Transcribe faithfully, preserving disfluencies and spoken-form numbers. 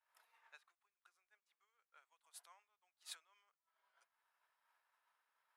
Est-ce que vous pouvez nous présenter un petit peu euh, votre stand donc, qui se nomme